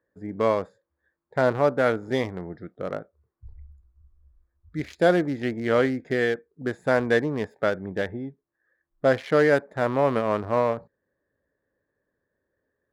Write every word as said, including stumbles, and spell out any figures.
زیباست تنها در ذهن وجود دارد. بیشتر ویژگی‌هایی که به صندلی نسبت می‌دهید و شاید تمام آنها